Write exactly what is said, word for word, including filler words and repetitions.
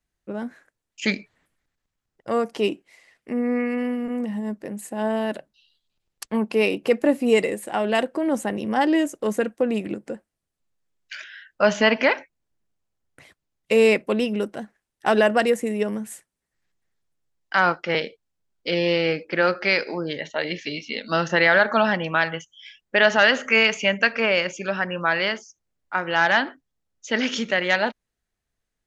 ¿verdad? Sí. Ok. Mm, déjame pensar. Ok, ¿qué prefieres? ¿Hablar con los animales o ser políglota? ¿O ser qué? Eh, políglota. Hablar varios idiomas. Ah, ok. Eh, creo que, uy, está difícil. Me gustaría hablar con los animales. Pero ¿sabes qué? Siento que si los animales hablaran, se les quitaría la